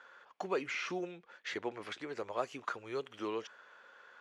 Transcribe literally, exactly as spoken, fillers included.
כובע עם שום שבו מבשלים את המרק עם כמויות גדולות